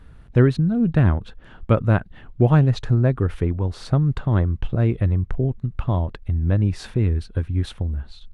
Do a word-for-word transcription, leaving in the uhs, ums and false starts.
There is no doubt but that wireless telegraphy will sometime play an important part in many spheres of usefulness.